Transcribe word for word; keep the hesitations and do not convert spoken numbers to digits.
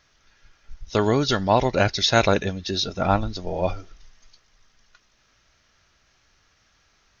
The roads are modeled after satellite images of the islands of Oahu.